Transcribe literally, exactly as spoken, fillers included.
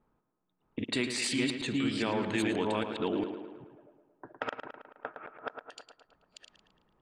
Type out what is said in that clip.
It takes heat to bring out the water, though.